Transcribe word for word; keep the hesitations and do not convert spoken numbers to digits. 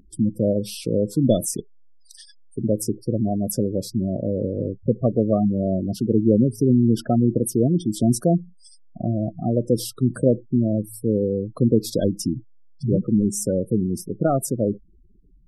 też fundację. Fundację, która ma na celu właśnie propagowanie naszego regionu, w którym mieszkamy i pracujemy, czyli Śląska, ale też konkretnie w kontekście I T, czyli jako miejsce, miejsce pracy w I T.